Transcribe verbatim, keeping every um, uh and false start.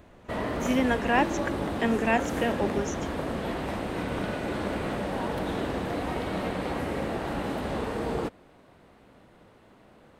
Зеленоградск, Нградская область.